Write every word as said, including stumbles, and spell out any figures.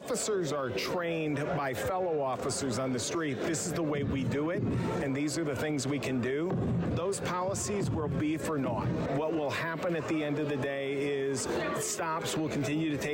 Officers are trained by fellow officers on the street. This is the way we do it, and these are the things we can do. Those policies will be for naught. What will happen at the end of the day is stops will continue to take